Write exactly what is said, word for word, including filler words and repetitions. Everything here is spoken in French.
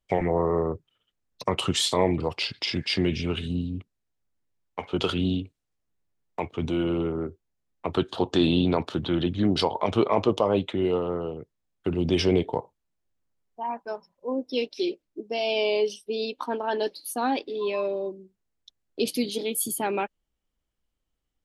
Prendre euh, un truc simple, genre tu, tu, tu mets du riz, un peu de riz, un peu de, un peu de protéines, un peu de légumes, genre un peu, un peu pareil que, euh, que le déjeuner, quoi. D'accord. Ok, ok. Ben, je vais prendre en note tout ça et, euh, et je te dirai si ça marche.